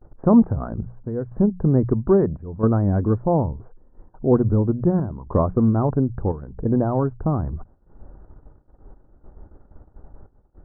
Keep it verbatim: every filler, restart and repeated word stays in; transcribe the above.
Sometimes they are sent to make a bridge over Niagara Falls, or to build a dam across a mountain torrent in an hour's time.